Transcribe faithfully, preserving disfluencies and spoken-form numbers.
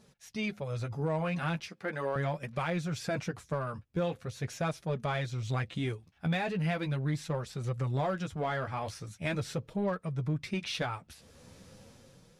Stifel is a growing entrepreneurial, advisor-centric firm built for successful advisors like you. Imagine having the resources of the largest wirehouses and the support of the boutique shops.